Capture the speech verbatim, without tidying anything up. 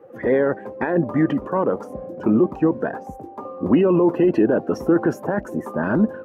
hair, and beauty products to look your best. We are located at the Circus Taxi Stand,